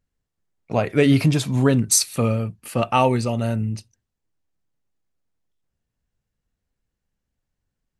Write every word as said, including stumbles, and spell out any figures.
like that you can just rinse for for hours on end.